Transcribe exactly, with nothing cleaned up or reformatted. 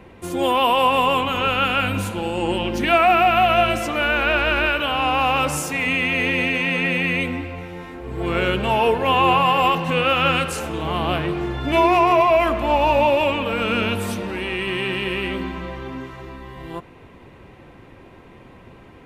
Fallen soldiers, let us sing, where no rockets fly, nor bullets ring.